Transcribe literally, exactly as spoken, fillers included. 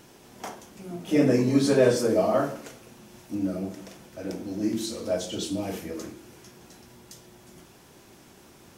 Can they use it as they are? No, I don't believe so. That's just my feeling.